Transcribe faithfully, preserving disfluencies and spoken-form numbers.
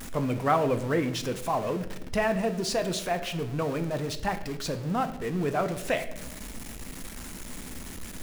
From the growl of rage that followed, Tad had the satisfaction of knowing that his tactics had not been without effect.